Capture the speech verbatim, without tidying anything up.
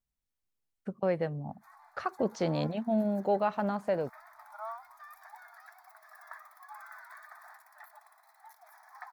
すごいでも、各地に日本語が話せる。